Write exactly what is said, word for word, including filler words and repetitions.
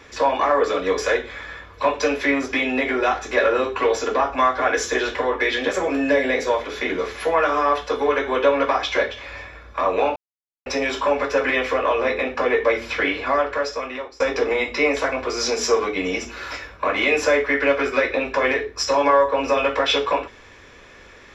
Tom Arrows on the outside. Compton Fields being niggled at to get a little closer. The back marker at this stage is Proud Beijing, just about nine lengths off the field. Four and a half to go, they go down the back stretch. And one continues comfortably in front on Lightning Pilot by three. Hard pressed on the outside to maintain second position, Silver Guineas. On the inside, creeping up is Lightning Pilot. Storm Arrow comes under pressure. Come